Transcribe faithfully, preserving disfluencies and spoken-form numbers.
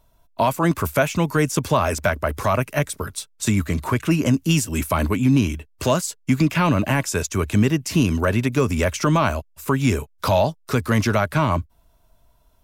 Offering professional-grade supplies backed by product experts so you can quickly and easily find what you need. Plus, you can count on access to a committed team ready to go the extra mile for you. Call, click Grainger dot com,